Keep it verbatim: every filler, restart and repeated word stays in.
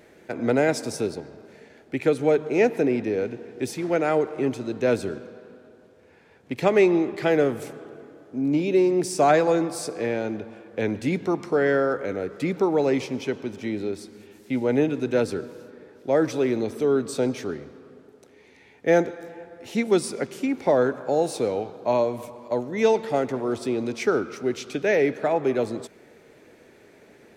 monasticism. Because what Anthony did is he went out into the desert, becoming kind of needing silence and, and deeper prayer and a deeper relationship with Jesus. He went into the desert, largely in the third century. And he was a key part also of a real controversy in the church, which today probably doesn't